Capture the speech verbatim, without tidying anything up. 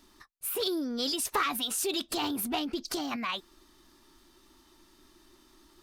Sim, eles fazem shurikens bem pequenas.